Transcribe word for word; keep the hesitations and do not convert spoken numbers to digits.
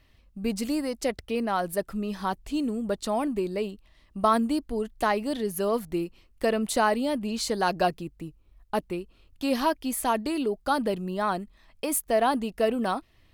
ਬਿਜਲੀ ਦੇ ਝਟਕੇ ਨਾਲ ਜ਼ਖ਼ਮੀ ਹਾਥੀ ਨੂੰ ਬਚਾਉਣ ਦੇ ਲਈ ਬਾਂਦੀਪੁਰ ਟਾਈਗਰ ਰਿਜ਼ਰਵ ਦੇ ਕਰਮਚਾਰੀਆਂ ਦੀ ਸ਼ਲਾਘਾ ਕੀਤੀ ਅਤੇ ਕਿਹਾ ਕਿ ਸਾਡੇ ਲੋਕਾਂ ਦਰਮਿਆਨ ਇਸ ਤਰ੍ਹਾਂ ਦੀ ਕਰੂਣਾ